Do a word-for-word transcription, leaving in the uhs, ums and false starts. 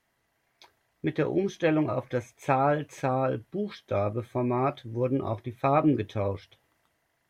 Mit der Umstellung auf das Zahl-Zahl-Buchstabe-Format wurden auch die Farben getauscht.